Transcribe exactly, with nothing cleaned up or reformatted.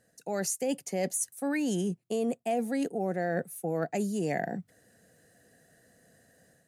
or steak tips free in every order for a year.